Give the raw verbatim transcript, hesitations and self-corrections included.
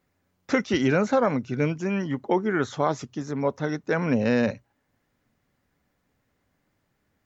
특히 이런 사람은 기름진 육고기를 소화시키지 못하기 때문에